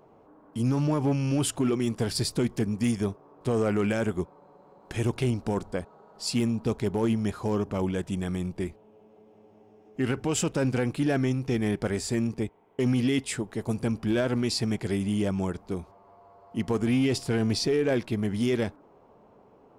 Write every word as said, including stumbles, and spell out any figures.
y no muevo un músculo mientras estoy tendido todo a lo largo. Pero ¿qué importa? Siento que voy mejor paulatinamente. Y reposo tan tranquilamente en el presente, en mi lecho, que a contemplarme se me creería muerto. Y podría estremecer al que me viera.